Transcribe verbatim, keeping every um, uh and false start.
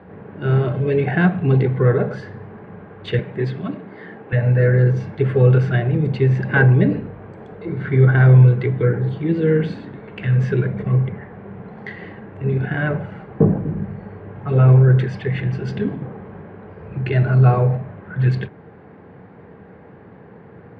Uh, when you have multi-products, check this one. Then there is default assignee, which is admin. If you have multiple users, you can select from here. Then you have allow registration system. You can allow register